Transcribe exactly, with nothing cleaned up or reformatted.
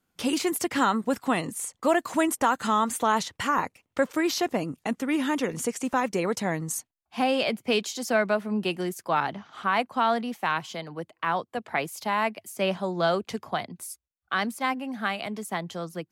Occasions to come with Quince. Go to quince.com slash pack for free shipping and three sixty-five day returns. Hey, it's Paige DeSorbo from Giggly Squad. High quality fashion without the price tag. Say hello to Quince. I'm snagging high-end essentials like